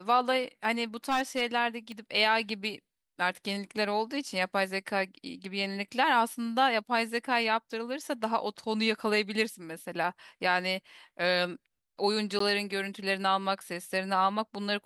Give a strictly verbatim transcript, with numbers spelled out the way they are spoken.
Vallahi hani bu tarz şeylerde gidip A I gibi artık yenilikler olduğu için yapay zeka gibi yenilikler aslında yapay zeka yaptırılırsa daha o tonu yakalayabilirsin mesela. Yani e, oyuncuların görüntülerini almak, seslerini almak bunları